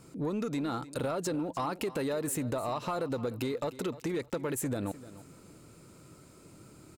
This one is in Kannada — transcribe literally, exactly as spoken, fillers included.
ಒಂದು ದಿನ ರಾಜನು ಆಕೆ ತಯಾರಿಸಿದ್ದ ಆಹಾರದ ಬಗ್ಗೆ ಅತೃಪ್ತಿ ವ್ಯಕ್ತಪಡಿಸಿದನು.